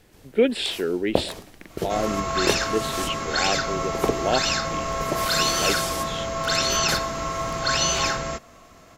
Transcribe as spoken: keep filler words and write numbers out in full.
Good sir, responded Missus Bradley with a lofty politeness.